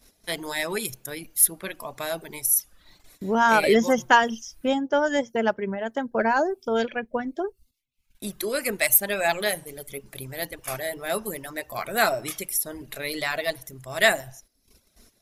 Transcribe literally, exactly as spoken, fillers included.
de nuevo y estoy súper copada con eso. Wow, Eh, ¿les vos- estás viendo desde la primera temporada todo el recuento? y tuve que empezar a verla desde la tri- primera temporada de nuevo porque no me acordaba, viste que son re largas las temporadas.